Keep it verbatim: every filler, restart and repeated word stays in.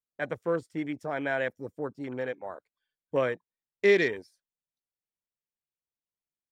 at the first T V timeout after the fourteen minute mark. But it is